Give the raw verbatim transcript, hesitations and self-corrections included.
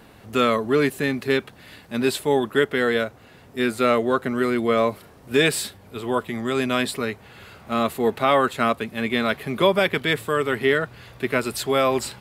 The really thin tip and this forward grip area is uh, working really well. This is working really nicely uh, for power chopping, and again I can go back a bit further here because it swells